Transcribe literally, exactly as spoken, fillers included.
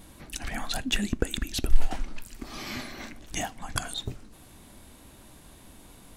Have you had jelly babies before? Yeah, like those.